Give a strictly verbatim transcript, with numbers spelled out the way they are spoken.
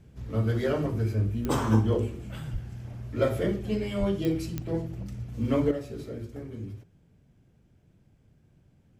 nos debiéramos de sentir orgullosos. La F E M tiene hoy éxito no gracias a esta revista.